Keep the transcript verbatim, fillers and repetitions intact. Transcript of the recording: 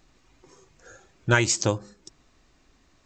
nahisto